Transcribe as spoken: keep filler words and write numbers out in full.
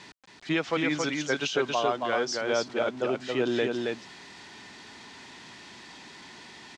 Vier von ihnen sind städtische Marangeist, während wir andere vier Legend.